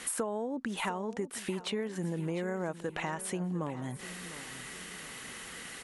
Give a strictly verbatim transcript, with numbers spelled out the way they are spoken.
Soul beheld its features in the mirror of the passing moment.